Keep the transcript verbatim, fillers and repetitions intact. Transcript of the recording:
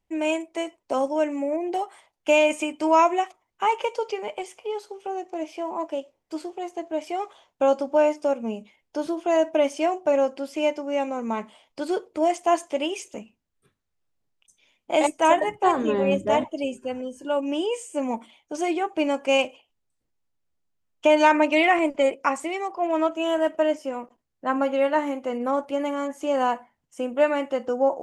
Realmente todo el mundo que si tú hablas, ay, que tú tienes, es que yo sufro depresión, ok, tú sufres depresión, pero tú puedes dormir. Tú sufres depresión, pero tú sigues tu vida normal. Tú, tú, tú estás triste. Estar depresivo y estar Exactamente. triste no es lo mismo. Entonces yo opino que, que la mayoría de la gente, así mismo como no tiene depresión, la mayoría de la gente no tiene ansiedad, simplemente tuvo